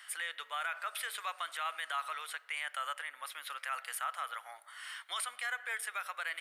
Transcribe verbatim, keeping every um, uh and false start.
इसलिए दोबारा कब से सुबह पंजाब में दाखिल हो सकते हैं, ताज़ा तरीन मौसमी सूरत हाल के साथ हाजिर हों। मौसम के हर अपडेट से बाखबर है।